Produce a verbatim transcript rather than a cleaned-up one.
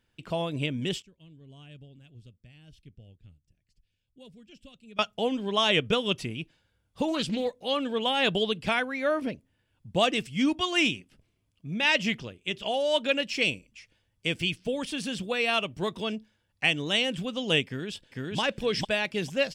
calling him Mister Unreliable, and that was a basketball context. Well, if we're just talking about unreliability, who is more unreliable than Kyrie Irving? But if you believe, magically, it's all going to change if he forces his way out of Brooklyn and lands with the Lakers, my pushback is this.